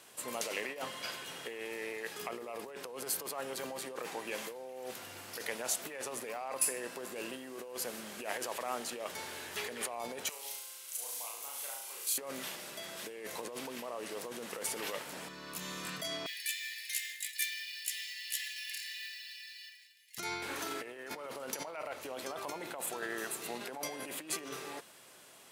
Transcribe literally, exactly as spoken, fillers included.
Es una galería. Eh, a lo largo de todos estos años hemos ido recogiendo pequeñas piezas de arte, pues de libros, en viajes a Francia, que nos han hecho formar una gran colección de cosas muy maravillosas dentro de este lugar. Eh, bueno, con el tema de la reactivación económica fue, fue un tema muy difícil.